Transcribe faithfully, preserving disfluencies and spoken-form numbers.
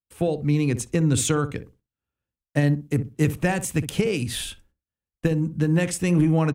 fault, meaning it's in the circuit. And if, if that's the case, then the next thing we want to